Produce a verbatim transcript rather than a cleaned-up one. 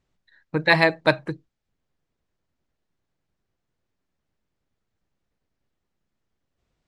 होता है पत